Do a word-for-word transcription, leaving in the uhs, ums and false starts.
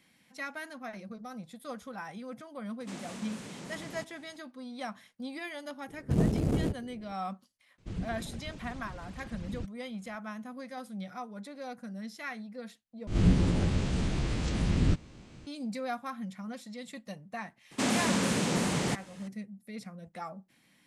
加班的话也会帮你去做出来，因为中国人会比较拼，但是在这边就不一样，你约人的话，他可能今天的那个呃时间排满了，他可能就不愿意加班，他会告诉你啊，我这个可能下一个有，第一你就要花很长的时间去等待，第二个价格会非常的高。